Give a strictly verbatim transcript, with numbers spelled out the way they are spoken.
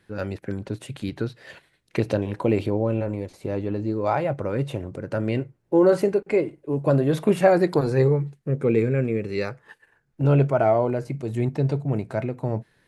a mis primitos chiquitos que están en el colegio o en la universidad, yo les digo, ay, aprovechenlo, pero también uno siento que u- cuando yo escuchaba ese consejo en el colegio, en la universidad, no le paraba bolas y pues yo intento comunicarlo como